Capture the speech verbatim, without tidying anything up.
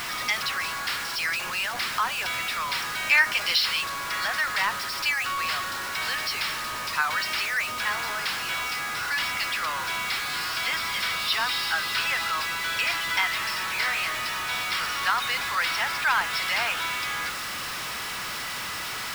Entry, steering wheel, audio controls, air conditioning, leather-wrapped steering wheel, Bluetooth, power steering, alloy wheels, cruise control. This isn't just a vehicle, it's an experience. So stop in for a test drive today.